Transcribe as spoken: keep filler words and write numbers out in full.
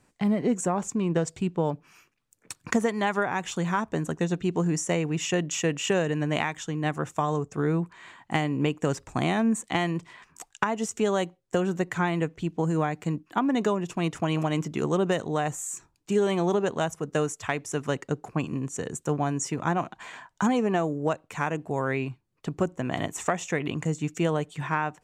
And it exhausts me, those people, because it never actually happens. Like there's a people who say we should, should, should, and then they actually never follow through and make those plans. And I just feel like those are the kind of people who I can, I'm going to go into twenty twenty wanting to do a little bit less, dealing a little bit less with those types of like acquaintances, the ones who I don't, I don't even know what category to put them in. It's frustrating because you feel like you have